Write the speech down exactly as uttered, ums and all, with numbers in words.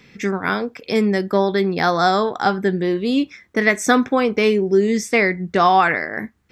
drunk in the golden yellow of the movie that at some point they lose their daughter.